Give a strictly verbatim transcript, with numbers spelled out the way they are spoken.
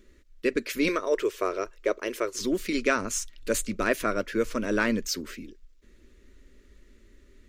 Der bequeme Autofahrer gab einfach so viel Gas, dass die Beifahrertür von alleine zufiel.